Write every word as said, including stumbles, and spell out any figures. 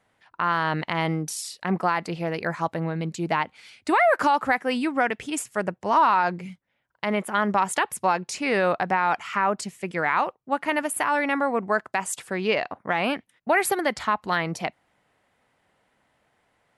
Um, and I'm glad to hear that you're helping women do that. Do I recall correctly, you wrote a piece for the blog, and it's on Bossed Up's blog too, about how to figure out what kind of a salary number would work best for you, right? What are some of the top line tips?